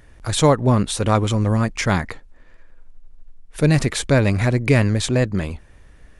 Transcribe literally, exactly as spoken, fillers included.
I saw at once that I was on the right track. Phonetic spelling had again misled me.